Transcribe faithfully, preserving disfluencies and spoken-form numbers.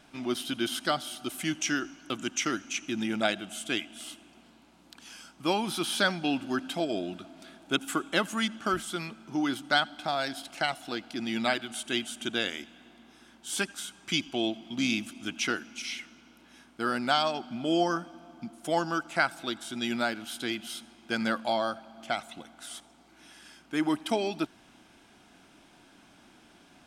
was to discuss the future of the church in the United States. Those assembled were told that for every person who is baptized Catholic in the United States today, six people leave the church. There are now more former Catholics in the United States than there are Catholics. They were told that